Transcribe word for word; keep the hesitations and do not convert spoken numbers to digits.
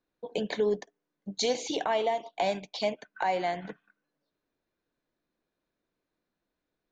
include Jessie Island and Kent Island.